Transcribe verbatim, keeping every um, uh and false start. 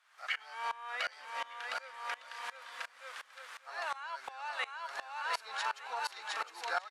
Olha lá, o bola, olha lá, o bola.